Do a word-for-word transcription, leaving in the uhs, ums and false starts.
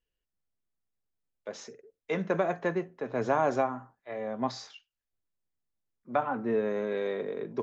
بس إمتى بقى ابتدت تتزعزع آآ مصر؟ بعد